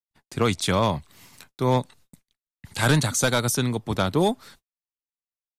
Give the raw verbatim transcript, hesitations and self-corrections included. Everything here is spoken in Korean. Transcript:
들어있죠. 또 다른 작사가가 쓰는 것보다도